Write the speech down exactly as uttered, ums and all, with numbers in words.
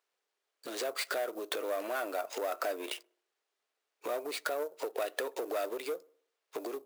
noza kuhika aha ruguuto rwa mwanga owa kabiri, waguhikaho okwate ogwa buryo oguri